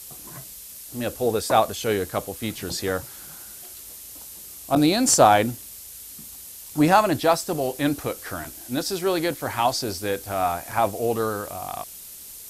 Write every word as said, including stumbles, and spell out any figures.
I'm going to pull this out to show you a couple features here. On the inside, we have an adjustable input current, and this is really good for houses that uh, have older uh,